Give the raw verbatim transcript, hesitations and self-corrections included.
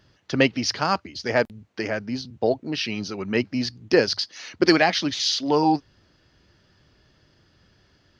to make these copies. They had they had these bulk machines that would make these discs, but they would actually slow